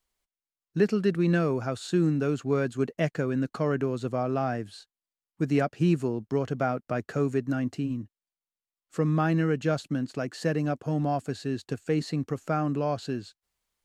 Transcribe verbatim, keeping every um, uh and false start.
Little did we know how soon those words would echo in the corridors of our lives, with the upheaval brought about by COVID nineteen. From minor adjustments like setting up home offices to facing profound losses,